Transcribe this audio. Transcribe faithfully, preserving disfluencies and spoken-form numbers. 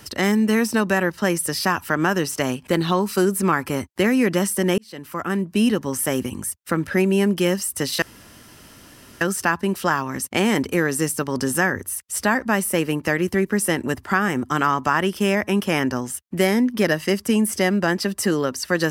And there's no better place to shop for Mother's Day than Whole Foods Market. They're your destination for unbeatable savings, from premium gifts to show show-stopping flowers and irresistible desserts. Start by saving thirty-three percent with Prime on all body care and candles. Then get a fifteen-stem bunch of tulips for just